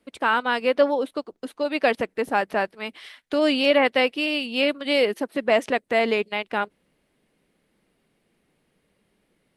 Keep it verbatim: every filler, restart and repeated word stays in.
कुछ काम आ गया तो वो उसको उसको भी कर सकते साथ साथ में। तो ये रहता है कि ये मुझे सबसे बेस्ट लगता है लेट नाइट काम।